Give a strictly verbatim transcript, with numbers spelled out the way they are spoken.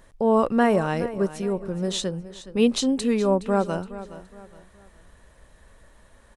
Or may I, with your permission, mention to your brother